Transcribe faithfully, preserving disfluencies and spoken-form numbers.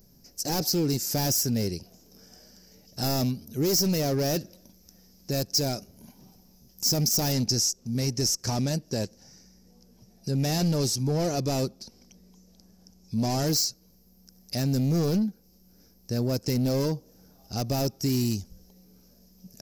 It's absolutely fascinating. Um, recently I read that uh, some scientist made this comment that the man knows more about Mars and the moon than what they know about the